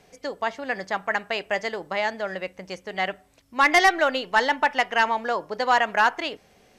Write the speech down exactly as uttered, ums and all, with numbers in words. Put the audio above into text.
పశువులను చంపడంపై ప్రజలు భయాందోళన వ్యక్తం చేస్తున్నారు. మండలంలోని వల్లంపట్ల గ్రామంలో బుధవారం రాత్రి